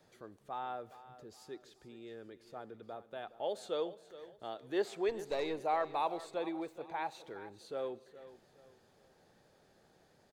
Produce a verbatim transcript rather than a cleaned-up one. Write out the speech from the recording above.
from five to six p.m. Excited about that. Also, uh, this Wednesday is our Bible study with the pastor. And so